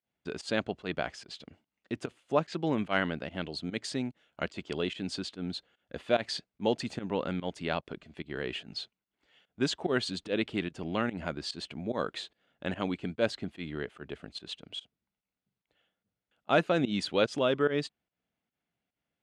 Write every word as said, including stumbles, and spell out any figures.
a sample playback system. It's a flexible environment that handles mixing, articulation systems, effects, multi-timbral, and multi-output configurations. This course is dedicated to learning how this system works and how we can best configure it for different systems. I find the East-West libraries